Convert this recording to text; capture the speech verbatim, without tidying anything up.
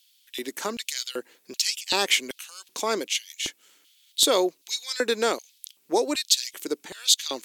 to come together and take action to curb climate change. So, we wanted to know, what would it take for the Paris Conference